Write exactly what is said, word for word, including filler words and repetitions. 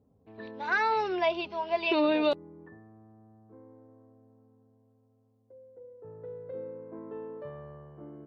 Naam, lagi tunggal yang.